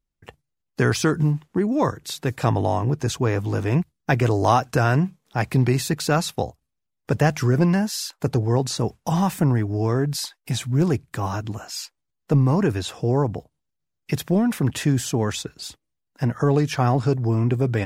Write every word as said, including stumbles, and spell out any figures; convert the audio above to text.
There are certain rewards that come along with this way of living. I get a lot done. I can be successful. But that drivenness that the world so often rewards is really godless. The motive is horrible. It's born from two sources: an early childhood wound of abandonment